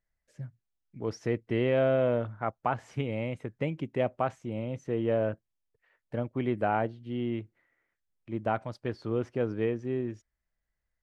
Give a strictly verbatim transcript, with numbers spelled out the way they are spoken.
Você ter a, a paciência, tem que ter a paciência e a tranquilidade de lidar com as pessoas que às vezes